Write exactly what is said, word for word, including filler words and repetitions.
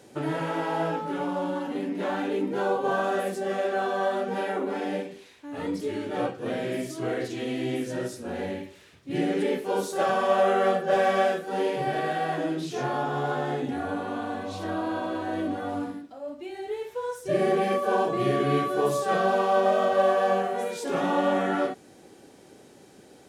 Have gone in guiding the wise men on their way, unto the place where Jesus lay. Beautiful star of Bethlehem, shine on, shine on. Oh, beautiful star, beautiful, beautiful star, star of